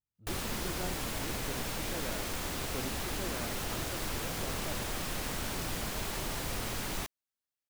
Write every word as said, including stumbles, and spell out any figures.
दुसरी गजाल परीक्षेच्या वेळार परीक्षेच्या वेळार आमकां